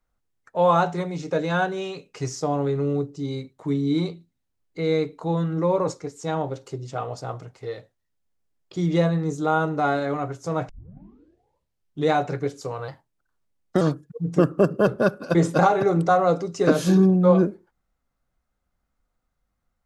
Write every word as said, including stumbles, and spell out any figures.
Ho altri amici italiani che sono venuti qui e con loro scherziamo perché diciamo sempre che chi viene in Islanda è una persona che le altre persone. Per stare lontano da tutti e da tutto.